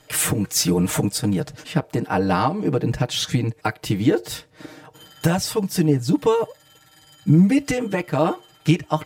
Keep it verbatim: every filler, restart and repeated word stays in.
Funktion funktioniert. Ich habe den Alarm über den Touchscreen aktiviert. Das funktioniert super. Mit dem Wecker geht auch